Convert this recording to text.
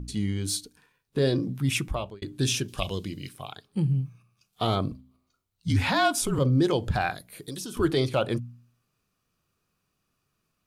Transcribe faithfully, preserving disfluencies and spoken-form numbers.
used, then we should probably, this should probably be fine. Mm-hmm. Um, you have sort of a middle pack, and this is where things got in.